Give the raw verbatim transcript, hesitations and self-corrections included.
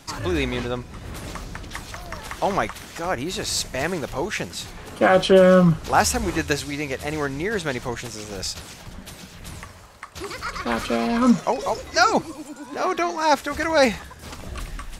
It's completely immune to them. Oh my god, he's just spamming the potions. Catch him. Last time we did this, we didn't get anywhere near as many potions as this. Catch him. Oh, oh, no! No, don't laugh. Don't get away.